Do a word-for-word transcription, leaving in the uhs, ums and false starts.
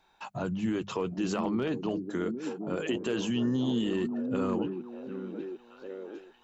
a dû être désarmé, donc euh, États-Unis et euh,